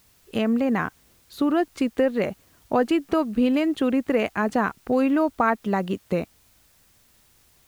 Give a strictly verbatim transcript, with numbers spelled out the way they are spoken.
ᱮᱢ ᱞᱮᱱᱟ ᱥᱩᱨᱚᱡᱽ ᱪᱤᱛᱟᱹᱨ ᱨᱮ ᱚᱡᱤᱛ ᱫᱚ ᱵᱷᱤᱞᱮᱱ ᱪᱩᱨᱤᱛ ᱨᱮ ᱟᱡᱟᱜ ᱯᱳᱭᱞᱳ ᱯᱟᱴᱷ ᱞᱟᱹᱜᱤᱫ ᱛᱮ ᱾